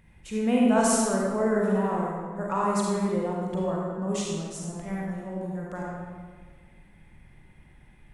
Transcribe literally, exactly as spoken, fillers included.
She remained thus for a quarter of an hour, her eyes riveted on the door, motionless and apparently holding her breath.